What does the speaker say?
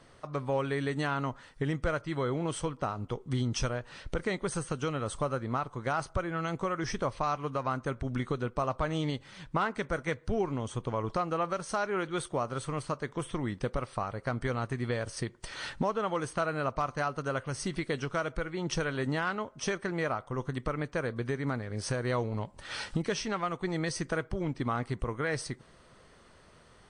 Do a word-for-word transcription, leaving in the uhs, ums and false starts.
Volley Legnano e l'imperativo è uno soltanto: vincere, perché in questa stagione la squadra di Marco Gaspari non è ancora riuscito a farlo davanti al pubblico del Palapanini, ma anche perché, pur non sottovalutando l'avversario, le due squadre sono state costruite per fare campionati diversi. Modena vuole stare nella parte alta della classifica e giocare per vincere. Legnano cerca il miracolo che gli permetterebbe di rimanere in Serie A uno. In cascina vanno quindi messi tre punti, ma anche i progressi